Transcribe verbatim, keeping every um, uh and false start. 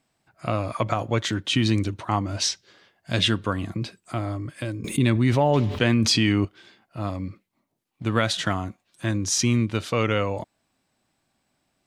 uh, about what you're choosing to promise as your brand. Um, and, you know, we've all been to um, the restaurant and seen the photo